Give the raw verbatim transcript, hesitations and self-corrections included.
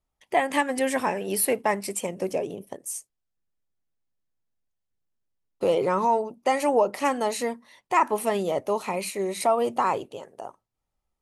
但是他们就是好像一岁半之前都叫 infants。对，然后但是我看的是大部分也都还是稍微大一点的。